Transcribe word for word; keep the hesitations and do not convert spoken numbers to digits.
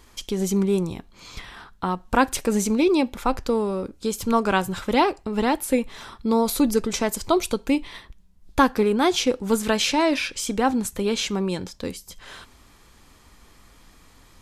заземления. А практика заземления, по факту, есть много разных вари... вариаций, но суть заключается в том, что ты так или иначе возвращаешь себя в настоящий момент, то есть